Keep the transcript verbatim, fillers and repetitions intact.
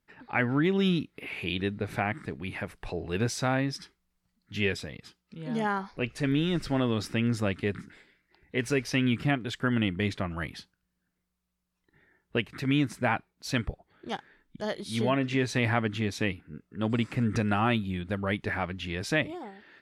I really hated the fact that we have politicized G S As. Yeah. yeah. Like, to me, it's one of those things, like, it, it's like saying you can't discriminate based on race. Like, to me, it's that simple. Yeah. That you should... want a G S A, have a G S A. Nobody can deny you the right to have a G S A. Yeah.